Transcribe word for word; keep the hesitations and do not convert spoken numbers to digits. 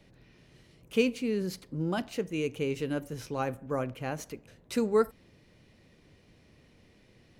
Cage used much of the occasion of this live broadcast to work